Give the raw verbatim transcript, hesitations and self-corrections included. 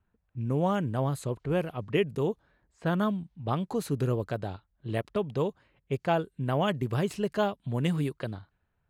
ᱱᱚᱶᱟ ᱱᱟᱶᱟ software update ᱫᱚ ᱥᱟᱱᱟᱢ ᱵᱟᱝ ᱠᱚ ᱥᱩᱫᱷᱨᱟᱹᱣ ᱟᱠᱟᱫᱟ ᱾ ᱞᱮᱯᱴᱚᱯ ᱫᱚ ᱮᱠᱟᱞ ᱱᱟᱶᱟ ᱰᱤᱵᱷᱟᱭᱤᱥ ᱞᱮᱠᱟ ᱢᱚᱱᱮ ᱦᱩᱭᱩᱜ ᱠᱟᱱᱟ !